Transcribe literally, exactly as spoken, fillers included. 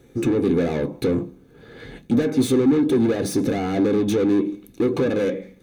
ventuno virgola otto. I dati sono molto diversi tra le regioni e occorre